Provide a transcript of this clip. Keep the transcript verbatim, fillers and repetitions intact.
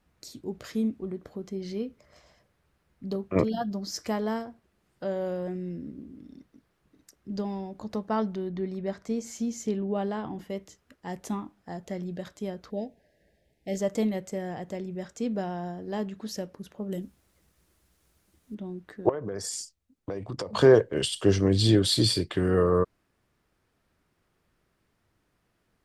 qui opprime au lieu de protéger. Donc Ouais. là, dans ce cas-là, euh, dans, quand on parle de, de liberté, si ces lois-là, en fait, atteignent à ta liberté à toi, elles atteignent à ta, à ta liberté, bah là, du coup, ça pose problème. Donc, euh, Ouais, bah, c- bah, écoute, après, euh, ce que je me dis aussi, c'est que euh,